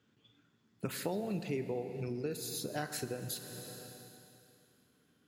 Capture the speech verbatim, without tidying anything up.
The following table lists accidents.